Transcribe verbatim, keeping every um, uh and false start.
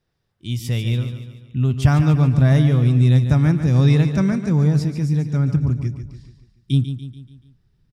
y seguir luchando contra ello indirectamente o directamente. Voy a decir que es directamente porque in-